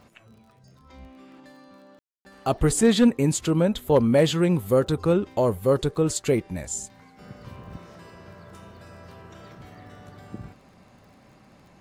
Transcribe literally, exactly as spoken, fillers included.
A precision instrument for measuring vertical or vertical straightness.